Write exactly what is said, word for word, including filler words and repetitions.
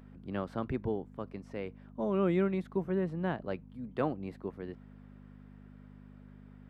You know, some people fucking say, oh no, you don't need school for this and that. Like, you don't need school for this.